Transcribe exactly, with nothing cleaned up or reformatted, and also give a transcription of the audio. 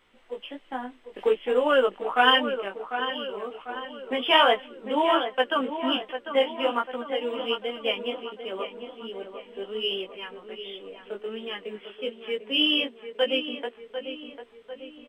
полчаса. Такой сырой, лопухами, лопухами. Сначала дождь, потом снег, дождем, а потом смотрю, уже и дождя нет, летело, лопухи, вот сырые, прямо большие. Вот у меня там все цветы под этим, под этим, под этим.